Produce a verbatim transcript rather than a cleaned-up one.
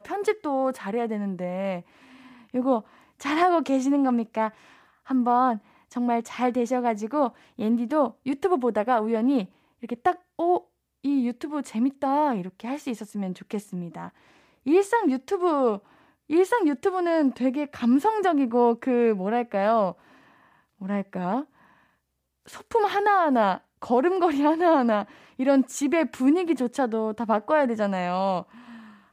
편집도 잘해야 되는데 이거 잘하고 계시는 겁니까? 한번 정말 잘 되셔가지고 옌디도 유튜브 보다가 우연히 이렇게 딱 어, 이 유튜브 재밌다 이렇게 할 수 있었으면 좋겠습니다. 일상 유튜브 일상 유튜브는 되게 감성적이고 그 뭐랄까요? 뭐랄까? 소품 하나하나, 걸음걸이 하나하나 이런 집의 분위기조차도 다 바꿔야 되잖아요.